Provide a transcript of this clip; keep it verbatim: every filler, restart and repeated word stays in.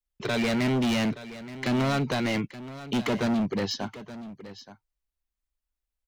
li anem dient que no l'entenem i que tenim pressa.